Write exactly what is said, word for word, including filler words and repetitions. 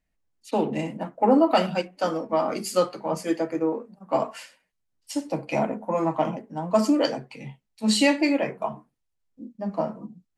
そうね。なんかコロナ禍に入ったのがいつだったか忘れたけど、なんか、いつだったっけあれ、コロナ禍に入って何月ぐらいだっけ年明けぐらいか。なんか、